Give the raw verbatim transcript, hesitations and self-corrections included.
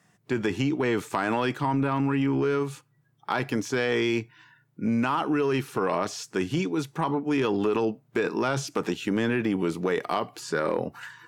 Did the heat wave finally calm down where you live? I can say not really for us. The heat was probably a little bit less, but the humidity was way up. So